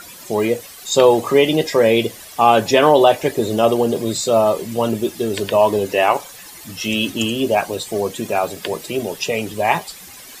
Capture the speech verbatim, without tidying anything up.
for you. So creating a trade. Uh, General Electric is another one that was uh, one that was a dog in the Dow. G E, that was for two thousand fourteen. We'll change that.